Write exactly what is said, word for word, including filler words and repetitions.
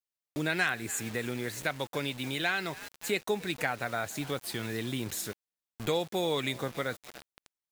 un'analisi dell'Università Bocconi di Milano si è complicata la situazione dell'I N P S. Dopo l'incorporazione